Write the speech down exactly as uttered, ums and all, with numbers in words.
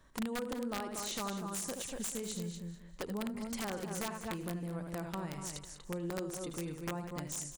The northern lights shone with such precision that one could tell exactly when they were at their highest or lowest degree of brightness.